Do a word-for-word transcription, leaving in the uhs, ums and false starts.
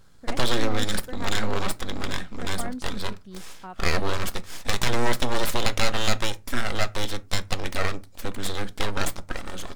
Tosiaan menee, menee huonosti, niin menee, menee suhteellisen ei huonosti. Ehkä lyhyesti voisi vielä käydä läpi, läpi sitten, että mikä on tyypillisen yhtiön vastapäiväys on.